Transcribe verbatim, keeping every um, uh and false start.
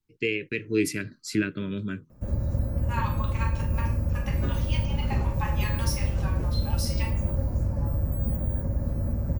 este, perjudicial si la tomamos mal. Claro, porque la, la, la tecnología tiene que acompañarnos y ayudarnos, pero si ya...